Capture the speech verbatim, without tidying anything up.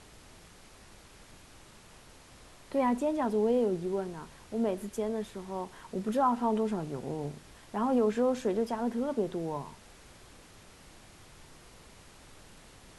对呀，煎饺子我也有疑问呢。我每次煎的时候，我不知道放多少油，然后有时候水就加的特别多。